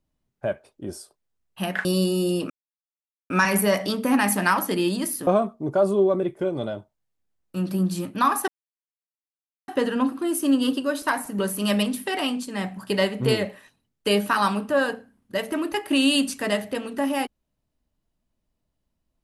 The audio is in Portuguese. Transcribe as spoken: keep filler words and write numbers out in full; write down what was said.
Rap, isso. Rap. E... Mas é internacional, seria isso? Aham, no caso americano, né? Entendi. Nossa, Pedro, eu nunca conheci ninguém que gostasse do assim. É bem diferente, né? Porque deve Uhum. ter, ter falar muita. Deve ter muita crítica, deve ter muita